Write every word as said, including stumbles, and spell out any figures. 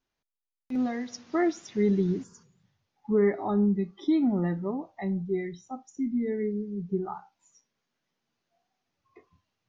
Taylor's first releases were on the King label and their subsidiary Deluxe.